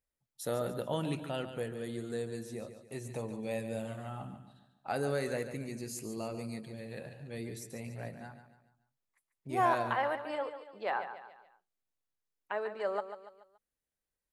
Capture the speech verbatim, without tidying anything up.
So the only culprit where you live is your is the weather around. Otherwise, I think you're just loving it where where you're staying right now. You Yeah, have I would be, a- yeah, I would be a lot.